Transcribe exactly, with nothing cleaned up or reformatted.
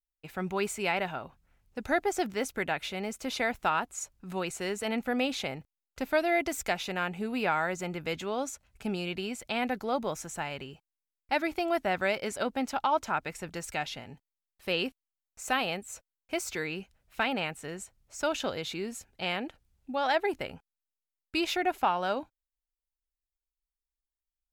from Boise, Idaho. The purpose of this production is to share thoughts, voices, and information to further a discussion on who we are as individuals, communities, and a global society. Everything with Everett is open to all topics of discussion: faith, science, history, finances, social issues, and, well, everything. Be sure to follow,